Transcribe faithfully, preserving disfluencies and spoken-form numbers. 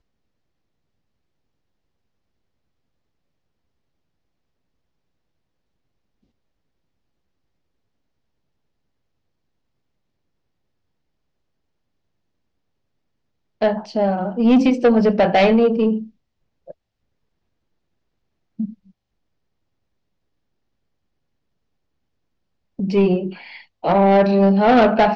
अच्छा, ये चीज तो मुझे पता ही नहीं थी। जी। और हाँ,